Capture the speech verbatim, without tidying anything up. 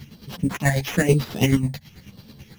stay safe and